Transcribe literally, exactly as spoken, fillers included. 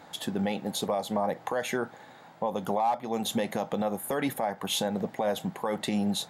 to the maintenance of osmotic pressure, while the globulins make up another thirty-five percent of the plasma proteins